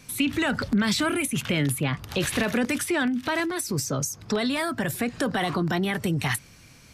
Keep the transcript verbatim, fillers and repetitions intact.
Ziploc Mayor Resistencia. Extra protección para más usos. Tu aliado perfecto para acompañarte en casa.